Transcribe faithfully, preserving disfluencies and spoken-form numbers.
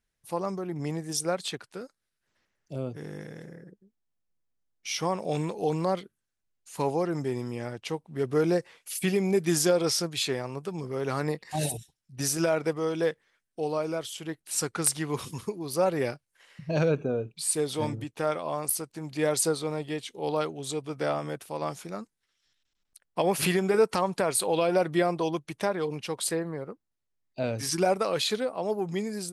falan böyle mini diziler çıktı. Evet. Ee, Şu an on, onlar favorim benim ya. Çok ya böyle filmle dizi arası bir şey, anladın mı? Böyle hani Aynen. dizilerde böyle olaylar sürekli sakız gibi uzar ya. Evet, evet. Bir sezon Aynen. biter, ansatayım diğer sezona geç, olay uzadı, devam et falan filan. Ama filmde de tam tersi, olaylar bir anda olup biter ya, onu çok sevmiyorum. Evet. Dizilerde aşırı, ama bu mini dizi